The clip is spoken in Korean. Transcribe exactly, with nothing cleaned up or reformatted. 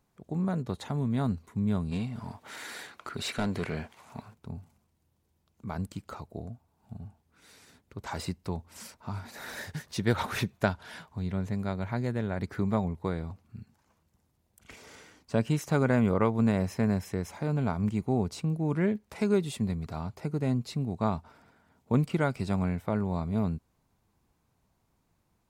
조금만 더 참으면 분명히 어, 그 시간들을 어, 또 만끽하고 어, 또 다시 또 아, 집에 가고 싶다 어, 이런 생각을 하게 될 날이 금방 올 거예요. 음. 자, 키스타그램 여러분의 에스엔에스에 사연을 남기고 친구를 태그해 주시면 됩니다. 태그된 친구가 원키라 계정을 팔로우하면